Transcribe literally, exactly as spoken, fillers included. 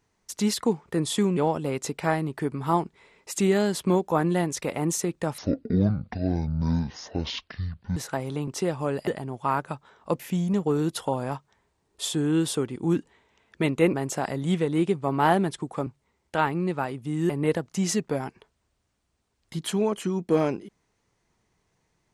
Stisko, den syvende år, lagde til kajen i København, stirrede små grønlandske ansigter forundret ned fra skibets railing til at holde af anorakker og fine røde trøjer. Søde så de ud, men den man sig alligevel ikke, hvor meget man skulle komme. Drengene var i vide af netop disse børn. De toogtyve børn